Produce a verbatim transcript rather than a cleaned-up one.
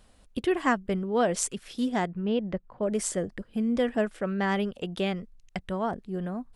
It would have been worse if he had made the codicil to hinder her from marrying again at all, you know.